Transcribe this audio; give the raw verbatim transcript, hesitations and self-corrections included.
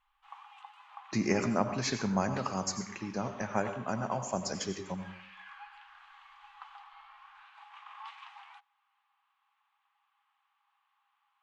Die ehrenamtliche Gemeinderatsmitglieder erhalten eine Aufwandsentschädigung.